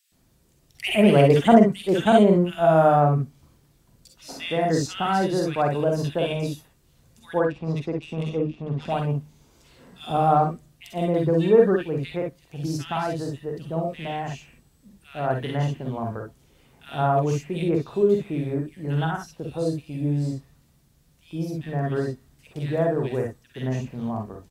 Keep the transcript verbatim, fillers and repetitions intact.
anyway, they come in, they come in um, standard sizes like eleven, seven, eight, fourteen, sixteen, eighteen, twenty. Um, and they're deliberately picked to be sizes that don't match uh, dimension lumber, uh, which should be a clue to you. You're not supposed to use these members together with dimension lumber.